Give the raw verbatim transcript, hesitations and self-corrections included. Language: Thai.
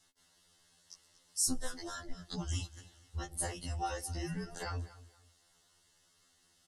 สุนัขหมาหน้าตัวเล็กมั่นใจแค่ว่าจะได้เรื่องราว